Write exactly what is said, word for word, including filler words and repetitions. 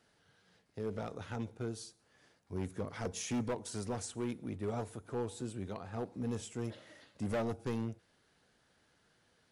Hear about the hampers. We've got had shoeboxes last week. We do alpha courses. We've got a help ministry developing.